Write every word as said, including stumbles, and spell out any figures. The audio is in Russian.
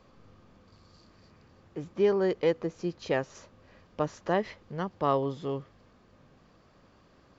сделай это сейчас поставь на паузу